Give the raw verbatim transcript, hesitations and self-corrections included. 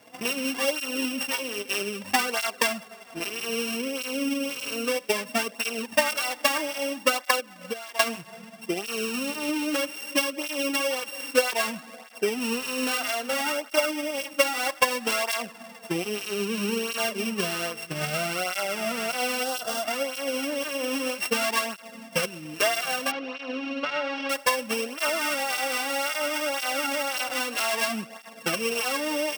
من أي شيء خلقه من نطفة خلقه فقدره ثم السبيل يسره ثم أماته فأقبره ثم إذا شاء أنشره كلا لما يقض ما أمره فلينظر